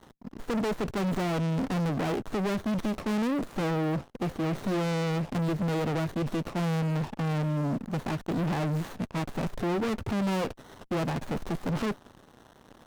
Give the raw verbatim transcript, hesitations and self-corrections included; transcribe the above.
some basic things on, on the rights of refugee claimants. So if you're here and you've made a refugee claim, um, the fact that you have access to a work permit, you have access to some health